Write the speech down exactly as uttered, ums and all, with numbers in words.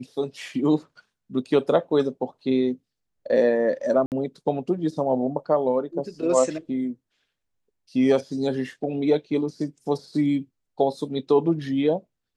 infantil do que outra coisa, porque é, era muito, como tu disse, uma bomba calórica. Muito assim, doce, eu acho né? que, que assim, a gente comia aquilo se fosse consumir todo dia.